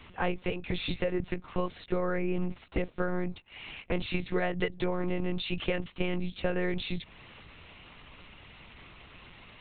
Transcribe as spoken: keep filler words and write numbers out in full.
I think, because she said it's a cool story and it's different, and she's read that Dornan and she can't stand each other, and she's